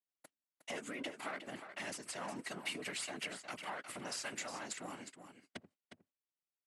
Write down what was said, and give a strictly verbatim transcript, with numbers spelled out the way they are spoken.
Every department has its own computer center apart from the centralized one.